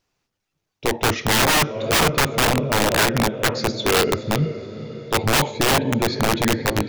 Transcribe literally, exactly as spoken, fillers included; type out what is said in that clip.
Doktor Schneider träumt davon, eine eigene Praxis zu eröffnen, doch noch fehlt ihm das nötige Kapital.